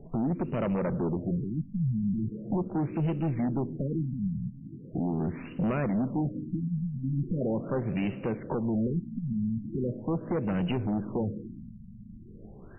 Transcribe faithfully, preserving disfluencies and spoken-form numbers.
gratuito para moradores de baixo renda e o custo reduzido para os demais. Os maridos tinham tarefas vistas como legisladas pela sociedade russa.